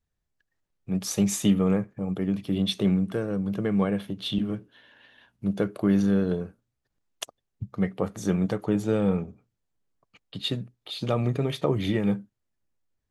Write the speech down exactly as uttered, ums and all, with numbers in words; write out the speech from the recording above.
muito sensível, né? É um período que a gente tem muita, muita memória afetiva, muita coisa, como é que posso dizer? Muita coisa que te, que te dá muita nostalgia, né?